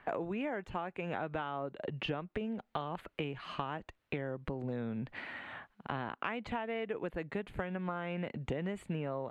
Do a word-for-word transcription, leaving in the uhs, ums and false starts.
We are talking about jumping off a hot air balloon. Uh, I chatted with a good friend of mine, Dennis Neal,